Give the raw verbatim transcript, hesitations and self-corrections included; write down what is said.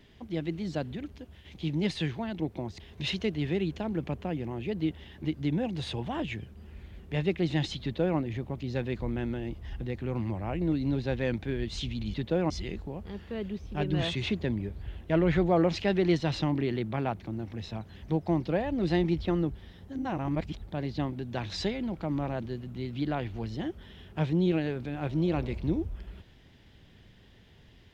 Il y avait des adultes qui venaient se joindre au conseil. C'était des véritables batailles rangées, des, des, des meurtres sauvages. Et avec les instituteurs, je crois qu'ils avaient quand même, avec leur morale, ils nous, ils nous avaient un peu civilisés, quoi. Un peu adouci les mœurs. Adouci, c'était mieux. Et alors je vois, lorsqu'il y avait les assemblées, les balades qu'on appelait ça, au contraire, nous invitions, nos, par exemple, d'Arcet, nos camarades des villages voisins, à venir, à venir avec nous.